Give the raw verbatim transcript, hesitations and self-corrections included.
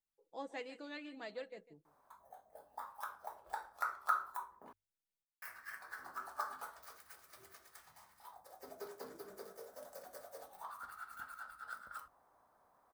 o salir con alguien mayor que tú.